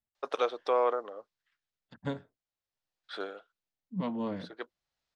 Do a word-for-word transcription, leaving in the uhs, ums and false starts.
Atraso todo ahora no. Sí. Vamos a ver. Sé que